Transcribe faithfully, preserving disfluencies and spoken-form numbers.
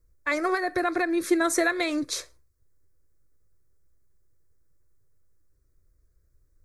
Aí não vale a pena pra mim financeiramente.